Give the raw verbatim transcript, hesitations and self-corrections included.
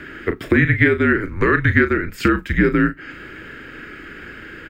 to play together and learn together and serve together.